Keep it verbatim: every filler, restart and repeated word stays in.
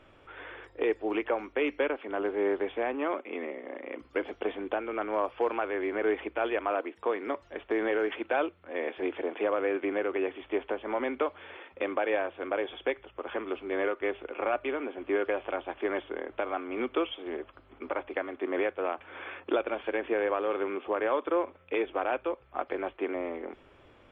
eh, publica un paper a finales de, de ese año y, eh, presentando una nueva forma de dinero digital llamada Bitcoin, ¿no? Este dinero digital eh, se diferenciaba del dinero que ya existía hasta ese momento en varias en varios aspectos. Por ejemplo, es un dinero que es rápido, en el sentido de que las transacciones eh, tardan minutos, eh, prácticamente inmediata la, la transferencia de valor de un usuario a otro, es barato, apenas tiene